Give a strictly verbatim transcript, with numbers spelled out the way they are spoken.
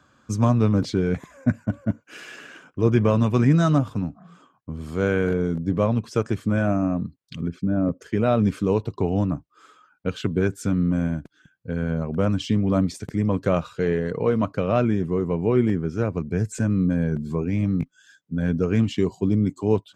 זמן באמת שלא דיברנו, אבל הנה אנחנו. ודיברנו קצת לפני, ה... לפני התחילה על נפלאות הקורונה. איך שבעצם אה, הרבה אנשים אולי מסתכלים על כך, אה, אוי מה קרה לי ואוי ובוי לי וזה, אבל בעצם אה, דברים נהדרים שיכולים לקרות